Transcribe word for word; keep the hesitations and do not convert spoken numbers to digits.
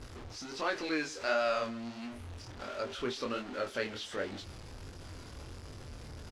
So the title is um, a twist on a, a famous phrase.